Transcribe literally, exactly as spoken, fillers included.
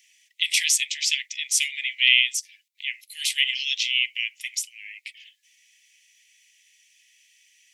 interests intersect in so many ways. You know, of course, radiology, but things like